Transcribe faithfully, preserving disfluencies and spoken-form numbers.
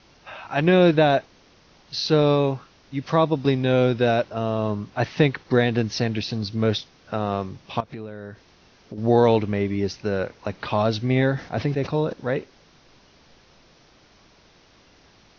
I know that, so you probably know that um, I think Brandon Sanderson's most um, popular world maybe is the, like, Cosmere, I think they call it, right?